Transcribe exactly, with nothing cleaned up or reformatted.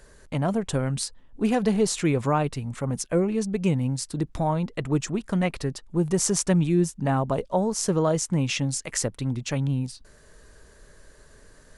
In other terms, we have the history of writing from its earliest beginnings to the point at which we connected with the system used now by all civilized nations excepting the Chinese.